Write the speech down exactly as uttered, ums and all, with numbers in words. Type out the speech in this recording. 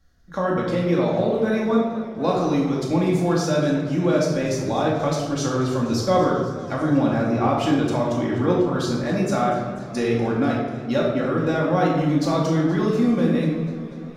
Card but can't get a hold of anyone? Luckily, with twenty-four seven U S based live customer service from Discover, everyone has the option to talk to a real person anytime, day or night. Yep, you heard that right. You can talk to a real human in